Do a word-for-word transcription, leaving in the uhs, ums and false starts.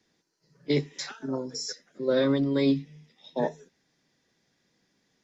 It was flaringly hot.